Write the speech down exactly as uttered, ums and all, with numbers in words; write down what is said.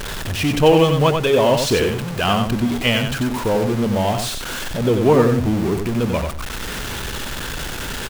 And she told him what they all said, down to the ant who crawled in the moss, and the worm who worked in the bark.